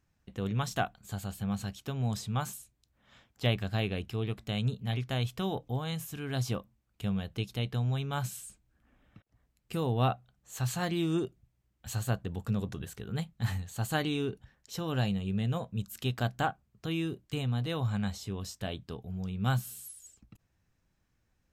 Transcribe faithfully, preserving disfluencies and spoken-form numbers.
ておりました笹瀬正樹と申します。 ジャイカ 海外協力隊になりたい人を応援するラジオ、今日もやっていきたいと思います。今日は笹流、笹って僕のことですけどね笹流将来の夢の見つけ方というテーマでお話をしたいと思います。